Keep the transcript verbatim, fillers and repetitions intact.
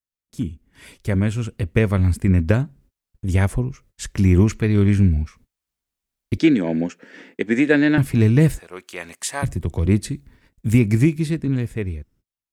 και αμέσως επέβαλαν στην ΕΝΤΑ διάφορους σκληρούς περιορισμούς. Εκείνη όμως, επειδή ήταν ένα φιλελεύθερο και ανεξάρτητο κορίτσι, διεκδίκησε την ελευθερία του.